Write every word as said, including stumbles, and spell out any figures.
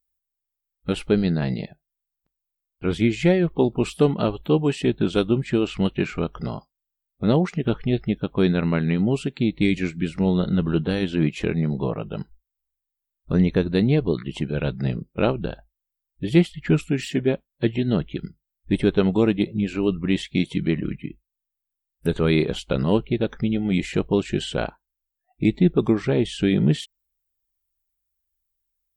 Воспоминания. Разъезжаю в полупустом автобусе, и ты задумчиво смотришь в окно. В наушниках нет никакой нормальной музыки, и ты едешь безмолвно, наблюдая за вечерним городом. Он никогда не был для тебя родным, правда? Здесь ты чувствуешь себя одиноким, ведь в этом городе не живут близкие тебе люди. До твоей остановки как минимум еще полчаса, и ты, погружаясь в свои мысли,